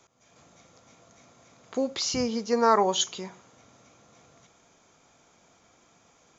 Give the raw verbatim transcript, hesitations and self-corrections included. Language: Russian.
пупси единорожки